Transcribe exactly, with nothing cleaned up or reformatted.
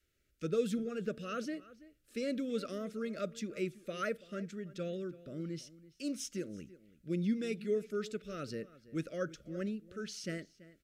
For those who want to deposit, FanDuel is offering up to a five hundred dollars bonus instantly when you make your first deposit with our twenty percent